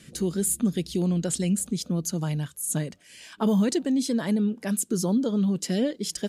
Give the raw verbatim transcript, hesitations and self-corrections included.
Touristenregion und das längst nicht nur zur Weihnachtszeit. Aber heute bin ich in einem ganz besonderen Hotel. Ich treffe